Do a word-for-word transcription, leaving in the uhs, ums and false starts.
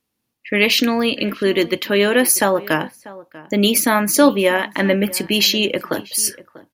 Traditionally included the Toyota Celica, the Nissan Silvia and the Mitsubishi Eclipse.